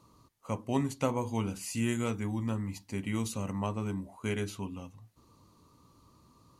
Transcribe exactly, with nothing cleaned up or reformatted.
Japón está bajo la siega de una misteriosa armada de mujeres soldado.